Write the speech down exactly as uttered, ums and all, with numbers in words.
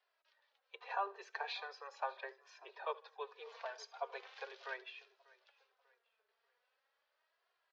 It held discussions on subjects it hoped would influence public deliberation.